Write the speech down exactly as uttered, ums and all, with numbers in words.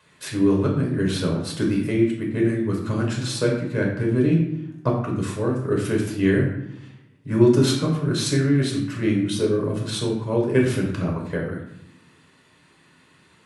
To limit your cells to the age beginning with conscious psychic activity, up to the fourth or fifth year, you will discover a series of dreams that are of a so-called infantile character.